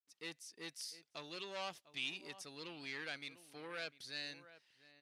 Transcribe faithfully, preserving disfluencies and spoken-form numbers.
It's it's a little offbeat. It's a little weird. I mean, four reps in,